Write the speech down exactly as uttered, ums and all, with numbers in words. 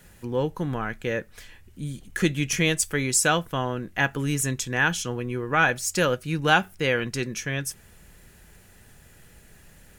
local market, could you transfer your cell phone at Belize International when you arrived? Still, if you left there and didn't transfer